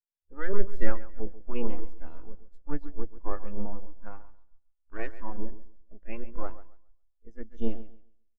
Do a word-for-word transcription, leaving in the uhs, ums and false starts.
The room itself was Queen Anne style with exquisite wood carving marble tiles, brass ornaments, and painted glass, is a gem